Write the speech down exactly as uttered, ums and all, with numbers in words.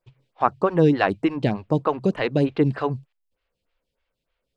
Hoặc có nơi lại tin rằng pho công có thể bay trên không.